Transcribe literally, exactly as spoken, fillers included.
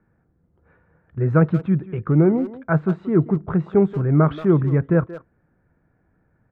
Les inquiétudes économiques associées aux coups de pression sur les marchés obligataires